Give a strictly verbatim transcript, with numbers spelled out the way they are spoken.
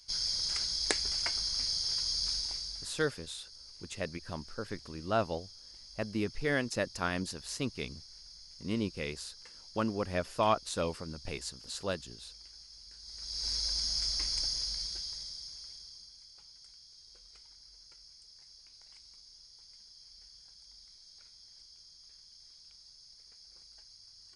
The surface, which had become perfectly level, had the appearance at times of sinking. In any case, one would have thought so from the pace of the sledges.